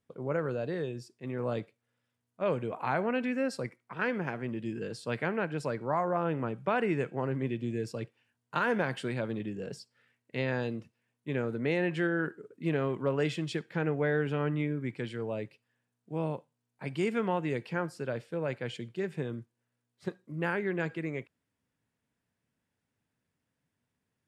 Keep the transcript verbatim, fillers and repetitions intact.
whatever that is, and you're like, oh, do I want to do this? Like, I'm having to do this. Like, I'm not just like rah-rahing my buddy that wanted me to do this. Like, I'm actually having to do this. And, you know, the manager, you know, relationship kind of wears on you because you're like, well, I gave him all the accounts that I feel like I should give him. Now you're not getting a